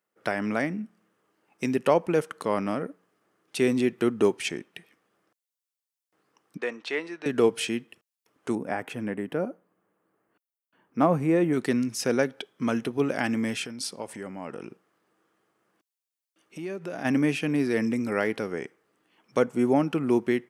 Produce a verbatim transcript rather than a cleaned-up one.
timeline. In the top left corner, change it to dope sheet. Then change the dope sheet to action editor. Now here you can select multiple animations of your model. Here the animation is ending right away, but we want to loop it